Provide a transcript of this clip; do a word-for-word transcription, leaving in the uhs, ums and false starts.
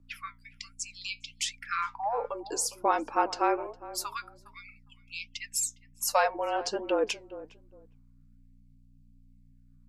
Die Vermutung, sie lebt in Chicago und ist vor ein paar Tagen zurückgekommen und lebt jetzt zwei Monate in Deutschland.